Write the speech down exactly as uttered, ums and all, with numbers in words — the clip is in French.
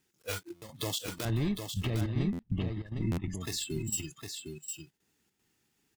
euh, dans, dans ce ballet, dans ce ballet, Gaïané expresse ce, expresse ce, ce